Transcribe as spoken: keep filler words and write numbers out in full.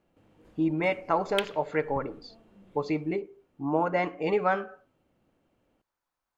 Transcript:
He made thousands of recordings, possibly more than anyone